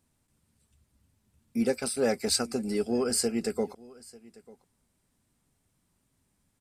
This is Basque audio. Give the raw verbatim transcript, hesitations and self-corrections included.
Irakasleak esaten digu ez egiteko kontuak.